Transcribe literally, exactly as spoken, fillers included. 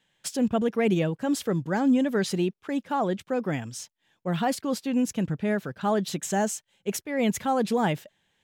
Boston Public Radio comes from Brown University pre-college programs, where high school students can prepare for college success, experience college life,